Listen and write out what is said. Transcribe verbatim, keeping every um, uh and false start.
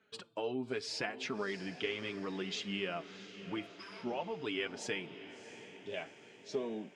oversaturated gaming release year we've probably ever seen. Yeah. So